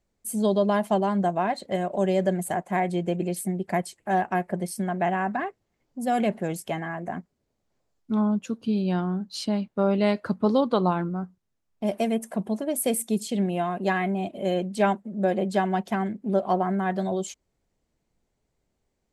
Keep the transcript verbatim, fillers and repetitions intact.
Siz odalar falan da var. Ee, oraya da mesela tercih edebilirsin birkaç e, arkadaşınla beraber. Biz öyle yapıyoruz genelde. Aa, çok iyi ya. Şey böyle kapalı odalar mı? E, Evet, kapalı ve ses geçirmiyor. Yani e, cam böyle cam mekanlı alanlardan oluşuyor.